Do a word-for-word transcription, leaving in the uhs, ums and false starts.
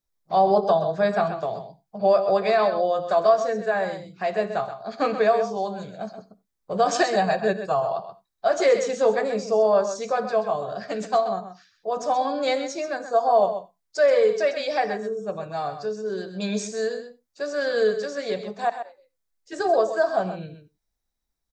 哦，我懂，我非常懂。我我跟你讲，我找到现在还在找，不要说你了，我到现在也还在找啊。而且其实我跟你说，习惯就好了，你知道吗？我从年轻的时候最最厉害的是什么呢？就是迷失，就是就是也不太。其实我是很